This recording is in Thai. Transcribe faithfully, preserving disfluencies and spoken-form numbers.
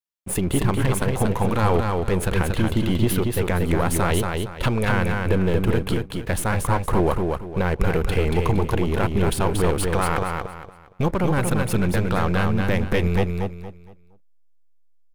สิ่งที่ทำให้สังคมของเราเป็นสถานที่ที่ดีที่สุดในการอยู่อาศัยทำงานดำเนินธุรกิจและสร้างครอบครัวนายเพโรเทมุขมุครีรัฐนิวเซาท์เวลส์กล่าวงบประมาณสนับสนุนดังกล่าวนั้นแบ่งเป็นงบ